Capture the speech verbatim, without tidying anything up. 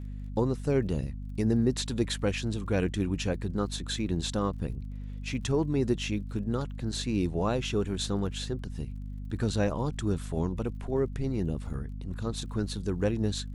On the third day, in the midst of expressions of gratitude which I could not succeed in stopping, she told me that she could not conceive why I showed her so much sympathy, because I ought to have formed but a poor opinion of her in consequence of the readiness